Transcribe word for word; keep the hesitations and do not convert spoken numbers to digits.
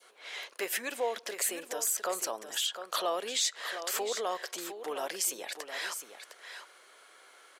Die Befürworter sehen das ganz anders. Klar ist, die Vorlage die polarisiert.